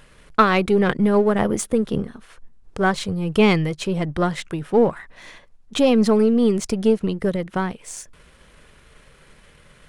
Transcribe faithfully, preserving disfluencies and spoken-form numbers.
I do not know what I was thinking of, blushing again that she had blushed before. James only means to give me good advice.